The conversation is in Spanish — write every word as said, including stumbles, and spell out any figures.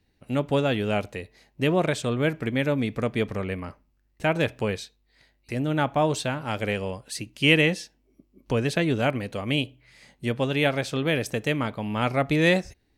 No puedo ayudarte. Debo resolver primero mi propio problema. Quizás después. Haciendo una pausa, agrego, si quieres, puedes ayudarme tú a mí. Yo podría resolver este tema con más rapidez